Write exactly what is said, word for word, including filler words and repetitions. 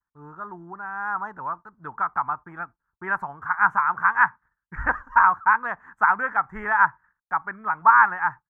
เออก็รู้นะไม่แต่ว่าเดี๋ยวกลับมาปีละปีละสองครั้งอ่ะสามครั้งอ่ะสามครั้งเลยสามเดือนกลับทีแล้วอ่ะกลับเป็นหลังบ้านเลยอ่ะ